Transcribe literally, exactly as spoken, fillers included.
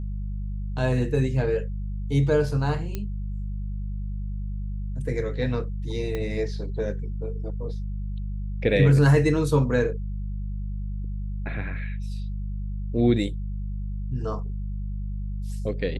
A ver, yo te dije, a ver, mi personaje, hasta creo que no tiene eso, espérate, espérate, una cosa. Mi Creo. personaje tiene un sombrero. Ah, Woody. No. Ok.